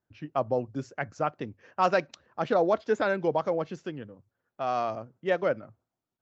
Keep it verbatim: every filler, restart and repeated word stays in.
about this exact thing. I was like, I should have watched this and then go back and watch this thing, you know. Uh, yeah, go ahead now.